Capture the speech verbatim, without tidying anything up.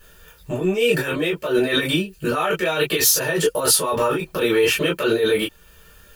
मुन्नी घर में पलने लगी, लाड़ प्यार के सहज और स्वाभाविक परिवेश में पलने लगी।